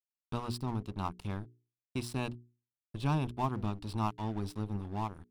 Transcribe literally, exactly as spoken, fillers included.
Belostoma did not care. He said, "The giant water bug does not always live in the water.